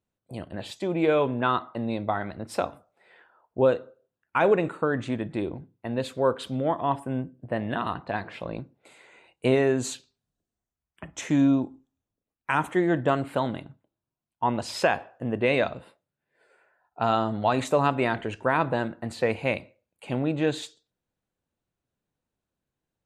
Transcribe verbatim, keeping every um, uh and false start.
you know, in a studio, not in the environment itself. What I would encourage you to do, and this works more often than not actually, is to, after you're done filming on the set in the day of, um, while you still have the actors, grab them and say, hey, can we just